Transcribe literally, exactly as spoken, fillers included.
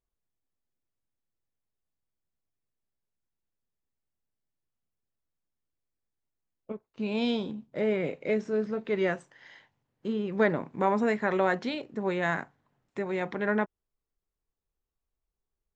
Ok, eh, eso es lo que querías. Y bueno, vamos a dejarlo allí. Te voy a, te voy a poner una